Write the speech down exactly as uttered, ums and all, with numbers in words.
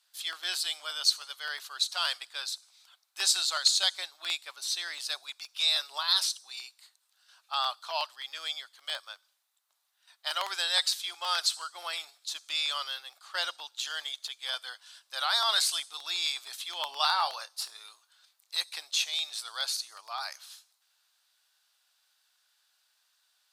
if you're visiting with us for the very first time, because this is our second week of a series that we began last week uh, called Renewing Your Commitment. And over the next few months, we're going to be on an incredible journey together that I honestly believe, if you allow it to, it can change the rest of your life.